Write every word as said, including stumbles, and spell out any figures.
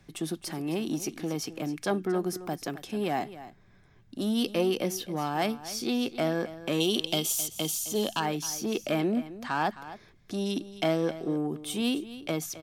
주소창에 이지클래식 엠 닷 블로그스팟 닷 케이알 easyclassicm 닷 blogspot